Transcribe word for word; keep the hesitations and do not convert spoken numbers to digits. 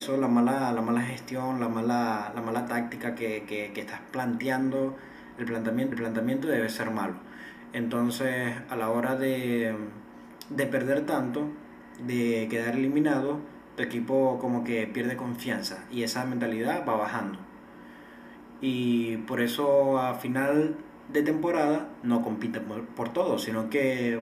la mala, la mala gestión, la mala, la mala táctica que, que, que estás planteando, el planteamiento, el planteamiento debe ser malo. Entonces, a la hora de, de perder tanto, de quedar eliminado, tu equipo como que pierde confianza y esa mentalidad va bajando. Y por eso a final de temporada no compite por, por todo, sino que